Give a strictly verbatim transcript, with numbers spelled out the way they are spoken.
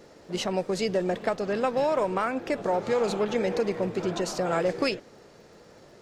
diciamo così, del mercato del lavoro, ma anche proprio lo svolgimento di compiti gestionali. A cui